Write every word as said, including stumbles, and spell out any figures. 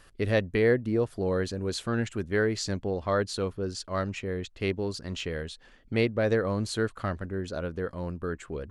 It had bare deal floors and was furnished with very simple hard sofas, armchairs, tables, and chairs, made by their own serf carpenters out of their own birch wood.